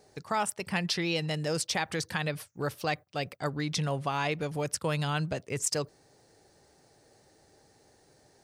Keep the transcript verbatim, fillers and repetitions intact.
across the country. And then those chapters kind of reflect like a regional vibe of what's going on, but it's still